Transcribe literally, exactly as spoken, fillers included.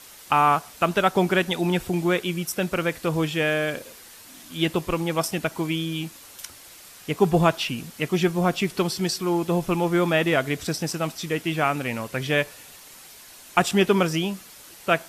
A tam teda konkrétně u mě funguje i víc ten prvek toho, že je to pro mě vlastně takový jako bohatší. Jakože bohatší v tom smyslu toho filmového média, kdy přesně se tam střídají ty žánry, no. Takže ač mě to mrzí, tak